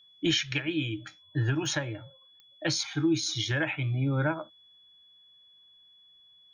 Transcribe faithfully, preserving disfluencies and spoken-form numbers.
Iceggeɛ-iyi-d drus aya, asefru yessejraḥ i n-yura.